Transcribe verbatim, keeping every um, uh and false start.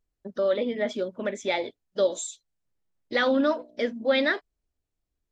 Legislación comercial dos. La uno es buena